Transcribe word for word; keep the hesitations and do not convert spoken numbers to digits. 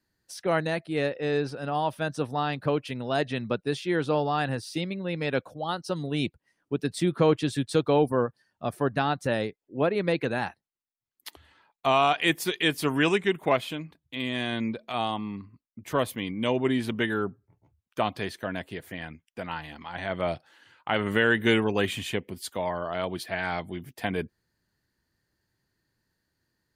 Scarnecchia is an offensive line coaching legend, but this year's O-line has seemingly made a quantum leap with the two coaches who took over uh, for Dante. What do you make of that? Uh, it's, it's a really good question, and um, trust me, nobody's a bigger Dante Scarnecchia fan than I am. I have a I have a very good relationship with Scar. I always have. We've attended